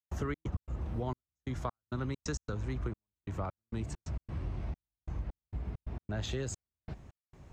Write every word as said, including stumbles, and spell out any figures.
three point one two five millimeters, so three point one two five millimeters. And there she is.